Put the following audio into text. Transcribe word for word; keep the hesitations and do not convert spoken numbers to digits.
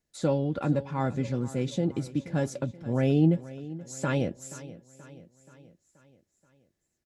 sold on the power of visualization is because of brain science.